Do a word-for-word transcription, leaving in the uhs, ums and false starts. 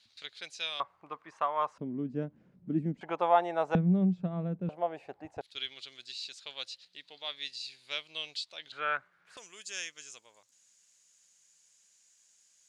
Frekwencja dopisała, są ludzie. Byliśmy przygotowani na zewnątrz, ale też mamy świetlicę, w której możemy gdzieś się schować i pobawić wewnątrz, także są ludzie i będzie zabawa.